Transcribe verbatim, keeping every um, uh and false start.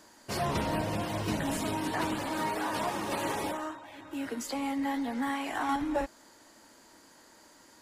You can stand under my umbrella.